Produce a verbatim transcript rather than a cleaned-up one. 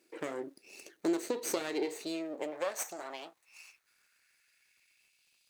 card. On the flip side, if you invest money